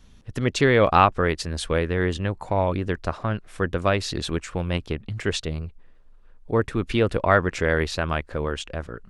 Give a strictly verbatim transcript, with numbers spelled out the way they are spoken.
If the material operates in this way, there is no call either to hunt for devices which will make it interesting or to appeal to arbitrary semi-coerced effort.